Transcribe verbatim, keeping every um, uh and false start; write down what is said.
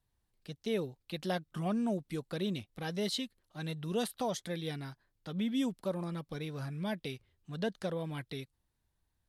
કે તેઓ કેટલાક ડ્રોનનો ઉપયોગ કરીને પ્રાદેશિક અને દૂરસ્થ ઓસ્ટ્રેલિયાના તબીબી ઉપકરણોના પરિવહન માટે મદદ કરવા માટે